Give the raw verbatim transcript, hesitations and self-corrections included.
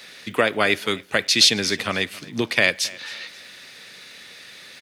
a great way for practitioners to kind of look at